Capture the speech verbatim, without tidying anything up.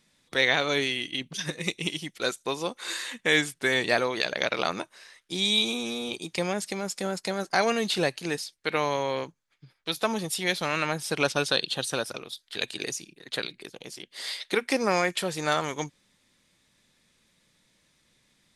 pegado y, y, y plastoso. Este, ya luego ya le agarré la onda. Y, y qué más, qué más, qué más, qué más. Ah, bueno, y chilaquiles, pero pues está muy sencillo eso, ¿no? Nada más hacer la salsa y echárselas a los chilaquiles y echarle queso y así. Creo que no he hecho así nada muy